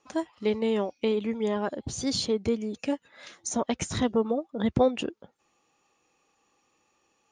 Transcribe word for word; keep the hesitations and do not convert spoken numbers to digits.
Les néons et lumières psychédéliques sont extrêmement répandus.